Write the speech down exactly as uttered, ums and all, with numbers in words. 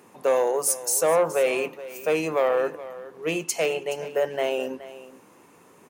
Those surveyed favored retaining the name.